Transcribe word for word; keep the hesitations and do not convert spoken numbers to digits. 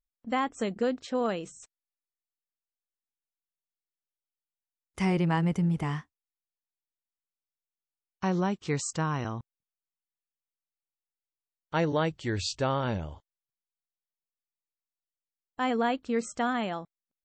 That's a good choice. 스타일이 마음에 듭니다. I like your style. I like your style. I like your style.